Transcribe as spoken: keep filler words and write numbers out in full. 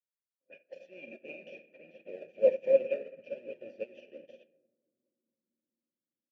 See ancient people for further generalizations.